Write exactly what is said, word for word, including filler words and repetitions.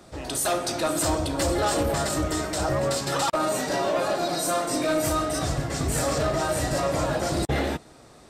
To Saudi come Saudi, oh life was it. Saudi come Saudi, Saudi come Saudi.